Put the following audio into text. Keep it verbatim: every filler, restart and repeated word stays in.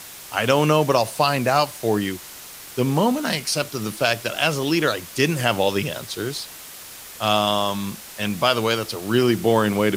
I don't know, but I'll find out for you. The moment I accepted the fact that as a leader, I didn't have all the answers. Um, and by the way, that's a really boring way to